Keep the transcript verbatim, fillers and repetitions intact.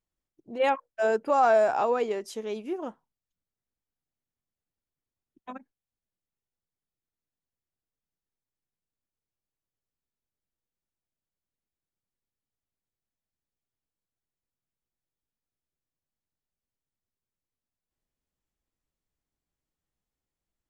D'ailleurs, euh, toi, euh, Hawaï, euh, t'irais y vivre? Ah ouais.